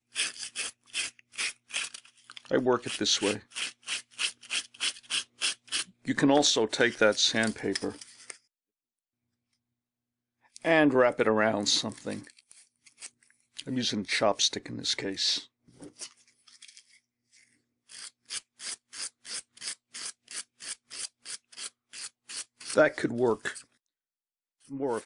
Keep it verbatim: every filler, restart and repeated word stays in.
I work it this way. You can also take that sandpaper and wrap it around something. I'm using a chopstick in this case. That could work more